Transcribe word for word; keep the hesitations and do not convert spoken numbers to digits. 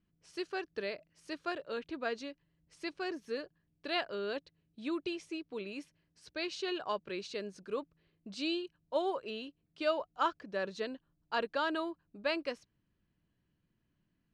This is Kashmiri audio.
صفر ترٛے صفر ٲٹھِ بجہِ صفر زٕ ترٛے ٲٹھ U T C police special operations group G O A كیو اكھ درجن اركانو بینكس